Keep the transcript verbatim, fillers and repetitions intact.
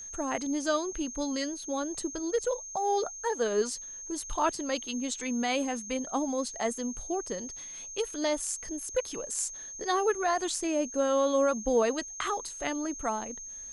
Pride in his own people lends one to belittle all others whose part in making history may have been almost as important, if less conspicuous, than I would rather say a girl or a boy without family pride.